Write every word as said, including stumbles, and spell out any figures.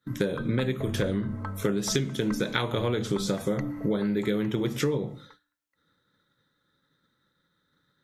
the medical term for the symptoms that alcoholics will suffer when they go into withdrawal.